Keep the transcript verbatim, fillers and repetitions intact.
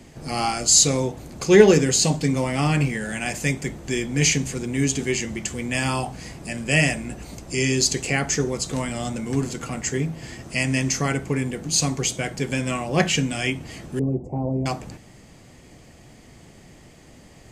Uh, so clearly there's something going on here, and I think the, the mission for the news division between now and then is to capture what's going on, the mood of the country, and then try to put into some perspective, and then on election night really tally up